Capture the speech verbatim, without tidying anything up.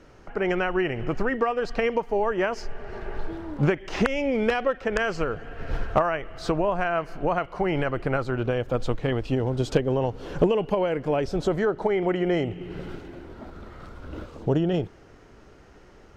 happening in that reading? The three brothers came before, yes? The King Nebuchadnezzar. All right, so we'll have we'll have Queen Nebuchadnezzar today, if that's okay with you. We'll just take a little a little poetic license. So if you're a queen, what do you need? What do you need?